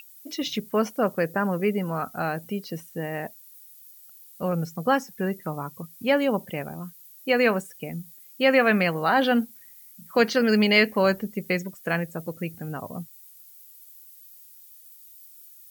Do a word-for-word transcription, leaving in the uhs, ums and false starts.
Najčešći postao koje tamo vidimo a, tiče se, odnosno glasi prilike ovako. Je li ovo prijevara? Je li ovo scam? Je li ovaj mail lažan? Hoće li mi neko oteti Facebook stranica ako kliknem na ovo?